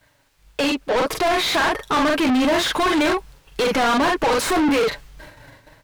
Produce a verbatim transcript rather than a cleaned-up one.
এই পদটার স্বাদ আমাকে নিরাশ করলেও এটা আমার পছন্দের।